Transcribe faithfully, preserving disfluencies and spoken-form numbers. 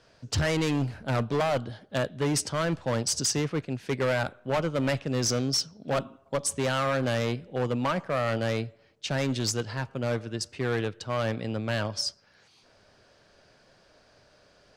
obtaining uh, blood at these time points to see if we can figure out what are the mechanisms, what, what's the R N A or the microRNA changes that happen over this period of time in the mouse.